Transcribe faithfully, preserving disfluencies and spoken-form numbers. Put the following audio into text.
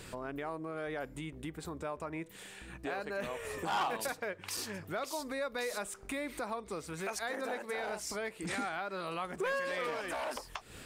En die andere, ja, die, die persoon telt dan niet. Die en, uh, wow. Welkom weer bij Escape the Hunters. We zijn Escape eindelijk weer eens terug. Ja, dat is een lange tijd geleden.